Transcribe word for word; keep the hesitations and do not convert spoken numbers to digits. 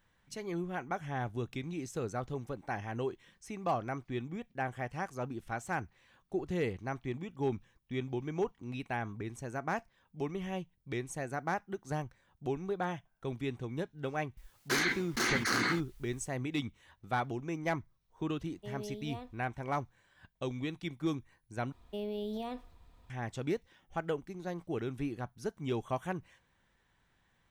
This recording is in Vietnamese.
Trách nhiệm hữu hạn Bắc Hà vừa kiến nghị Sở Giao thông Vận tải Hà Nội xin bỏ năm tuyến buýt đang khai thác do bị phá sản. Cụ thể, năm tuyến buýt gồm tuyến bốn mươi mốt Nghi Tàm bến xe Giáp Bát, bốn mươi hai bến xe Giáp Bát Đức Giang, bốn mươi ba Công viên Thống nhất Đông Anh, bốn mươi tư Trần Quý Dư bến xe Mỹ Đình và bốn mươi lăm khu đô thị Tham City Nam Thăng Long. Ông Nguyễn Kim Cương, giám đốc Hà cho biết, hoạt động kinh doanh của đơn vị gặp rất nhiều khó khăn.